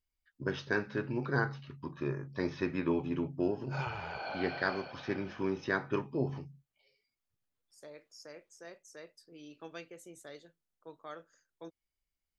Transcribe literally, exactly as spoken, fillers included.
bastante democrática, porque tem sabido ouvir o povo e acaba por ser influenciado pelo povo. Certo, certo, certo, certo. E convém que assim seja, concordo.